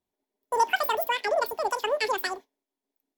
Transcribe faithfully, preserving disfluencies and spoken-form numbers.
Il est professeur d'histoire à l'université de Californie à Riverside.